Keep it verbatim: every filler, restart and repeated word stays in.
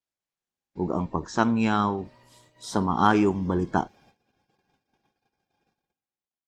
ug ang pagsangyaw sa maayong balita.